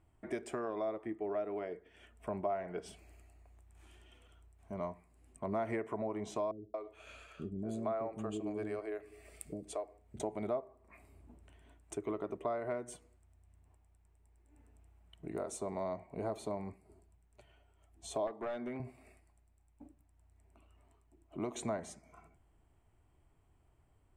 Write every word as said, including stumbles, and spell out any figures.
deter a lot of people right away from buying this. You know, I'm not here promoting S O G. This is my own personal video here. So let's open it up. Take a look at the plier heads. We got some. Uh, we have some S O G branding. Looks nice.